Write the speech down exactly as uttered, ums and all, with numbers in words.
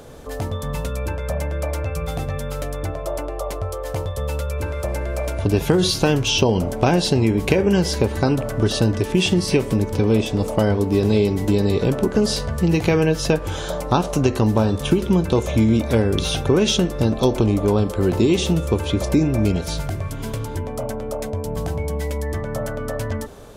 For the first time shown, BIOS and U V cabinets have one hundred percent efficiency of inactivation of viral D N A and D N A applicants in the cabinet cell after the combined treatment of U V air recirculation and open U V lamp irradiation for fifteen minutes.